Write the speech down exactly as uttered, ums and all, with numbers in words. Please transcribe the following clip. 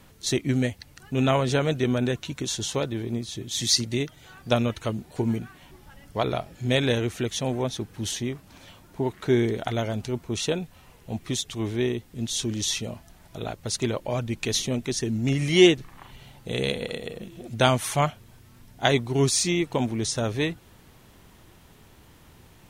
c'est humain. Nous n'avons jamais demandé à qui que ce soit de venir se suicider dans notre commune. Voilà. Mais les réflexions vont se poursuivre pour qu'à la rentrée prochaine, on puisse trouver une solution. Voilà. Parce qu'il est hors de question que ces milliers eh, d'enfants aillent grossir, comme vous le savez,